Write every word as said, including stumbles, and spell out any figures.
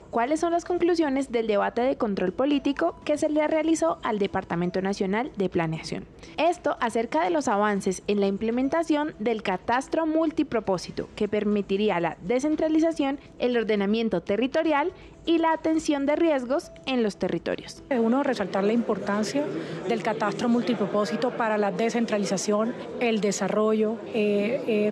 ¿Cuáles son las conclusiones del debate de control político que se le realizó al Departamento Nacional de Planeación? Esto acerca de los avances en la implementación del catastro multipropósito, que permitiría la descentralización, el ordenamiento territorial y la atención de riesgos en los territorios. Uno, resaltar la importancia del catastro multipropósito para la descentralización, el desarrollo, eh, eh,